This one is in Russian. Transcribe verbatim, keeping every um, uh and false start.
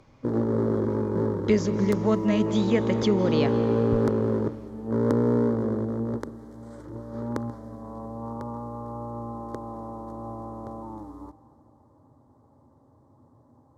Безуглеводная диета. Теория.